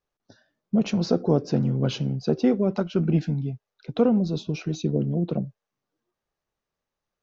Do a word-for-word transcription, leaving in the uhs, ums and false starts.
Мы очень высоко оцениваем вашу инициативу, а также брифинги, которые мы заслушали сегодня утром.